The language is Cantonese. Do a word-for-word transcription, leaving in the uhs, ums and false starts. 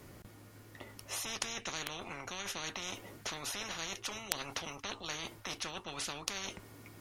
司機大佬唔該快啲，頭先喺中環同德里跌左部手機